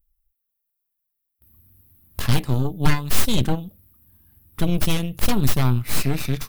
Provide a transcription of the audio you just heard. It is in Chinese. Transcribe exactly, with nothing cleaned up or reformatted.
抬头往细中，中间将相时时处。